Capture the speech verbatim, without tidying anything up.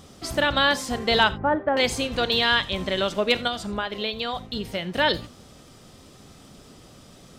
Muestra más de la falta de sintonía entre los gobiernos madrileño y central.